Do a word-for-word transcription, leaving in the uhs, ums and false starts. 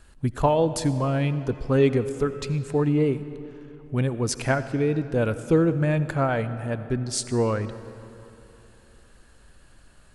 We called to mind the plague of thirteen forty-eight, when it was calculated that a third of mankind had been destroyed.